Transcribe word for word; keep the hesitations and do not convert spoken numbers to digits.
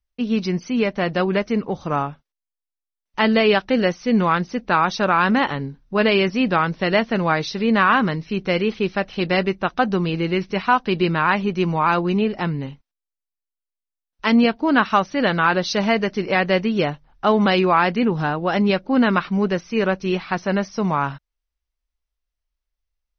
جنسية دولة أخرى. ألا يقل السن عن ستة عشر عاما، ولا يزيد عن ثلاثة وعشرين عاما في تاريخ فتح باب التقدم للالتحاق بمعاهد معاوني الأمن. أن يكون حاصلا على الشهادة الإعدادية أو ما يعادلها، وأن يكون محمود السيرة حسن السمعة.